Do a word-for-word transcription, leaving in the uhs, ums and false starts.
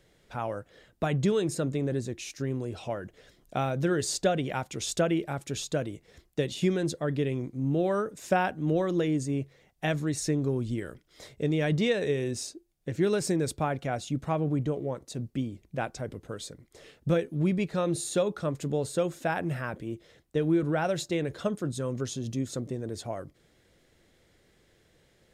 power by doing something that is extremely hard. Uh, there is study after study after study that humans are getting more fat, more lazy every single year. And the idea is, if you're listening to this podcast, you probably don't want to be that type of person. But we become so comfortable, so fat and happy that we would rather stay in a comfort zone versus do something that is hard.